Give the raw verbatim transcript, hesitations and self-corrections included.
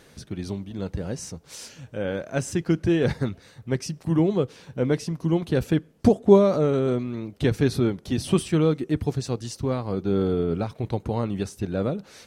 parce que les zombies l'intéressent. Euh, à ses côtés, Maxime Coulombe, euh, Maxime Coulombe qui a fait pourquoi, euh, qui a fait ce, qui est sociologue et professeur d'histoire de l'art contemporain à l'université de Laval.